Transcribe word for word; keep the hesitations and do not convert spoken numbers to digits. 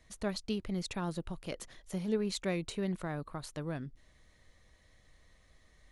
thrust deep in his trouser pocket, so Hilary strode to and fro across the room.